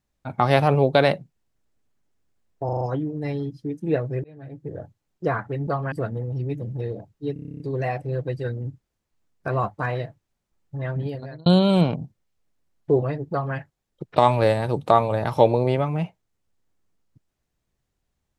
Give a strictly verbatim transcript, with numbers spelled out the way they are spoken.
เอาแค่ท่อนฮุกก็ได้ขออยู่ในชีวิตที่เหลือเธอได้ไหมคือแบบอยากเป็นตอนมาส่วนหนึ่งในชีวิตของเธออะที่จะดูแลเธอไปจนตลอดไปอ่ะแนวนี้อะแล้วอืมถูกไหมถูกต้องไหมถูกต้องเลยนะถูกต้องเลยอ่ะของมึงมีบ้างไหม